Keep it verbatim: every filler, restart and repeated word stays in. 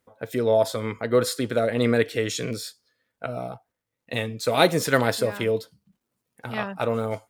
I feel awesome. I go to sleep without any medications. Uh, and so I consider myself yeah. healed. Uh, yeah. I don't know